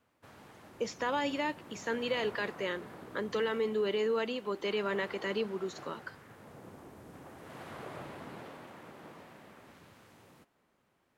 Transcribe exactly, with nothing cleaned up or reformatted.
Eztabaidak izan dira elkartean, antolamendu ereduari, botere banaketari buruzkoak.